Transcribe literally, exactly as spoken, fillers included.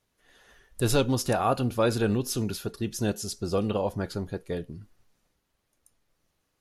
Deshalb muss der Art und Weise der Nutzung des Vertriebsnetzes besondere Aufmerksamkeit gelten.